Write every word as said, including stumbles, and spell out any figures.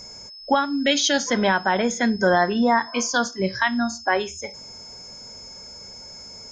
Cuán bellos se me aparecen todavía esos lejanos países